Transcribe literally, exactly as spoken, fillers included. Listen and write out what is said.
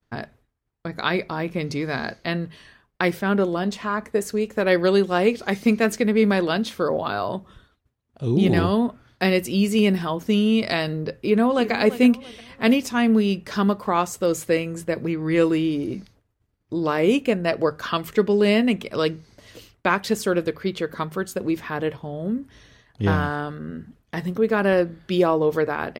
Like I, I can do that. And I found a lunch hack this week that I really liked. I think that's going to be my lunch for a while. Ooh. You know, and it's easy and healthy. And, you know, like, you know, I like, think like, anytime we come across those things that we really like and that we're comfortable in, like back to sort of the creature comforts that we've had at home. Yeah. Um, I think we got to be all over that